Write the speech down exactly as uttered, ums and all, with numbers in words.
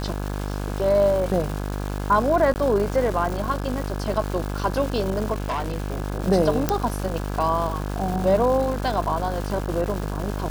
그쵸. 이게 네. 아무래도 의지를 많이 하긴 했죠. 제가 또 가족이 있는 것도 아니고 네. 진짜 혼자 갔으니까 어. 외로울 때가 많았는데 제가 또 외로움도 많이 타고